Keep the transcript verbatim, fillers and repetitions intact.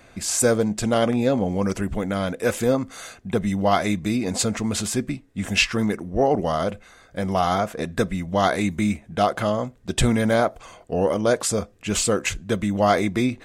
seven to nine a.m. on one oh three point nine F M, W Y A B in Central Mississippi. You can stream it worldwide and live at W Y A B dot com, the TuneIn app, or Alexa. Just search W Y A B